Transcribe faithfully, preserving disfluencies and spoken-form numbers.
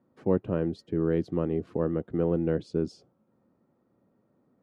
four times to raise money for Macmillan nurses.